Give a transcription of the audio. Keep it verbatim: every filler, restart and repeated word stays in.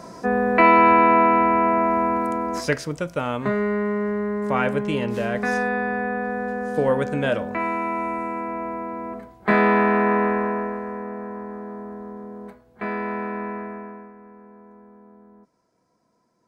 Six with the thumb, five with the index, four with the middle.